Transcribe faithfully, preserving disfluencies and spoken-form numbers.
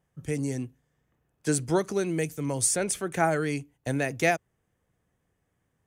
opinion, does Brooklyn make the most sense for Kyrie, and that gap